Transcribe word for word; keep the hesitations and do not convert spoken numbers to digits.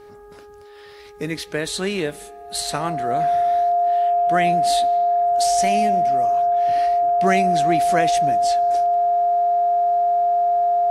And especially if Sandra brings, Sandra brings refreshments.